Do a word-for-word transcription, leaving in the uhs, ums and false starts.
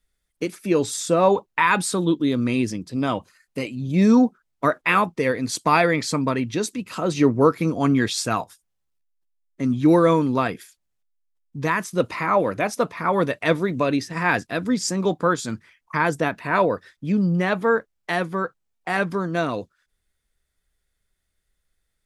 It feels so absolutely amazing to know that you are out there inspiring somebody just because you're working on yourself and your own life. That's the power. That's the power that everybody has. Every single person has that power. You never, ever, ever know